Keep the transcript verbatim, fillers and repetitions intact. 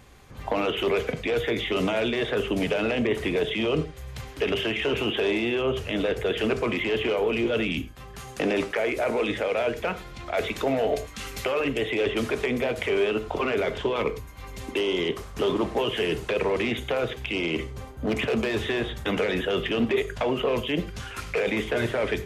con las sus respectivas seccionales asumirán la investigación de los hechos sucedidos en la estación de policía de Ciudad Bolívar y en el C A I Arbolizadora Alta, así como toda la investigación que tenga que ver con el actuar de los grupos eh, terroristas que muchas veces en realización de outsourcing realizan esa afectación.